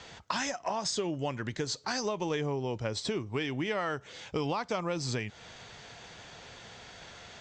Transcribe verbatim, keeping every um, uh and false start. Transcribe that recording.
I also wonder, because I love Alejo Lopez too. We, we are, Locked On Reds is a